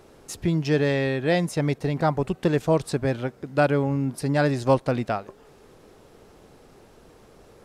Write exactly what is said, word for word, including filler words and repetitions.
spingere Renzi a mettere in campo tutte le forze per dare un segnale di svolta all'Italia?